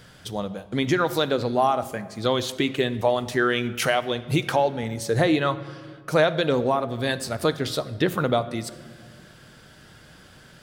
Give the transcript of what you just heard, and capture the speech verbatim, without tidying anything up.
one event. I mean, General Flynn does a lot of things. He's always speaking, volunteering, traveling. He called me and he said, hey, you know, Clay, I've been to a lot of events and I feel like there's something different about these.